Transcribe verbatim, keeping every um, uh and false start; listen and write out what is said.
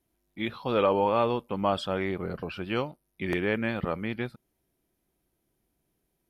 Hijo del abogado Tomás Aguirre Rosselló y de Irene Ramírez García.